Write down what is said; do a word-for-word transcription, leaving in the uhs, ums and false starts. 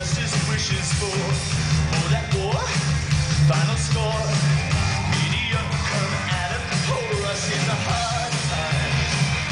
Wishes for oh that war, final score. Meteor come at him, pour us in the heart.